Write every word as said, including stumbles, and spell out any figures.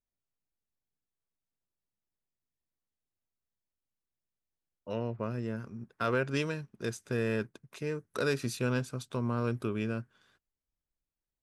Oh, vaya. A ver, dime, este, ¿qué decisiones has tomado en tu vida?